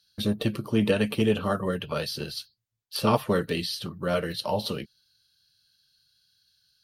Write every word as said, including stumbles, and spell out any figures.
Routers are typically dedicated hardware devices; software-based routers also exist.